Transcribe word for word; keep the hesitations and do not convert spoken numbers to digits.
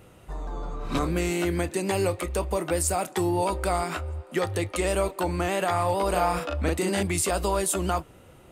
Mami, me tienes loquito por besar tu boca. Yo te quiero comer ahora. Me tienes viciado, es una